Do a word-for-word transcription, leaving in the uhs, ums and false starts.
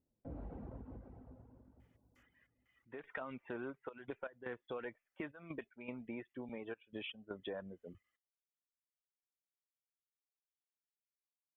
This council solidified the historic schism between these two major traditions of Jainism.